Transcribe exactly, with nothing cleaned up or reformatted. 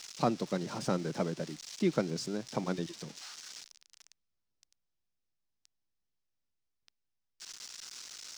パンとかに挟んで食べたりっていう感じですね、玉ねぎと。